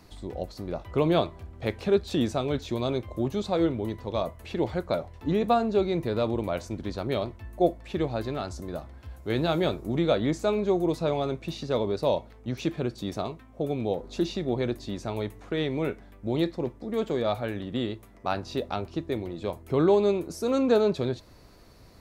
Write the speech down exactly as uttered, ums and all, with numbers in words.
수 없습니다. 그러면 백 헤르츠 이상을 지원하는 고주사율 모니터가 필요할까요? 일반적인 대답으로 말씀드리자면 꼭 필요하지는 않습니다. 왜냐하면 우리가 일상적으로 사용하는 피씨 작업에서 육십 헤르츠 이상 혹은 뭐 칠십오 헤르츠 이상의 프레임을 모니터로 뿌려줘야 할 일이 많지 않기 때문이죠. 결론은 쓰는 데는 전혀